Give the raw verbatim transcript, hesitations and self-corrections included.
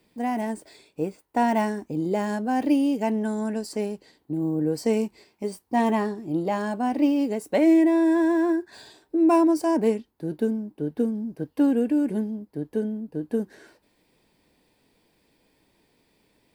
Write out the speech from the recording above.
Estará en la barriga, no lo sé, no lo sé. Estará en la barriga, espera. Vamos a ver. Tutun, tutun, tutururun, tutun, tutun.